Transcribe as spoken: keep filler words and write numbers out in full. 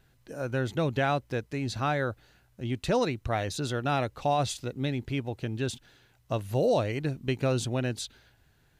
uh, there's no doubt that these higher utility prices are not a cost that many people can just avoid, because when it's